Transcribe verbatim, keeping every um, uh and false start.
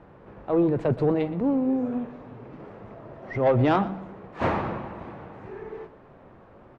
Ah oui, là ça a tourné. Je reviens.